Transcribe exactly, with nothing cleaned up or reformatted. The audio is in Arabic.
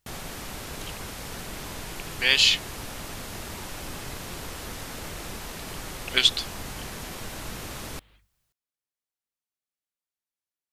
ماشي قشطة.